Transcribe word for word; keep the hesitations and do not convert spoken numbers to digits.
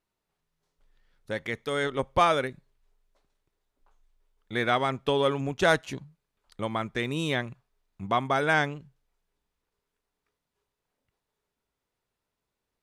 O sea que esto es, los padres le daban todo a los muchachos, lo mantenían, bambalán.